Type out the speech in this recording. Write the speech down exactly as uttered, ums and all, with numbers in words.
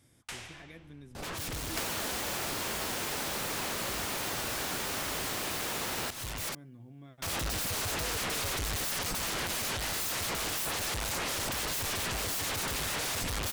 وفي حاجات بالنسبه لي ان هم